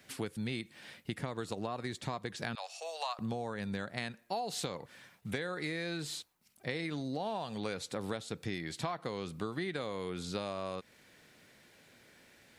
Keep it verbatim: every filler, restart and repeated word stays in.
with Meat. He covers a lot of these topics and a whole lot more in there. And also, there is a long list of recipes, tacos, burritos, uh,